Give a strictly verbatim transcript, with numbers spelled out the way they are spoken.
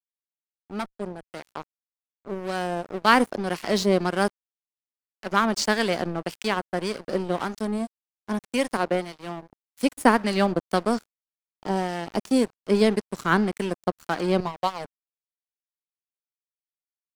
ما باكون مرتاحة، و وباعرف إنه رح أجي مرات باعمل شغلة إنه باحكيه على الطريق بقول له أنتوني أنا كتير تعبانة اليوم، فيك تساعدني اليوم بالطبخ؟ آآ أكيد أيام بيطبخ عنا كل الطبخة، أيام مع بعض.